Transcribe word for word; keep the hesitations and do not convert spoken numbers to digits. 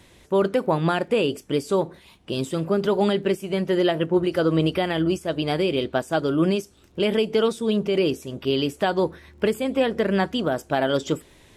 Transporte, Juan Marte, expresó que en su encuentro con el presidente de la República Dominicana, Luis Abinader, el pasado lunes, le reiteró su interés en que el Estado presente alternativas para los choferes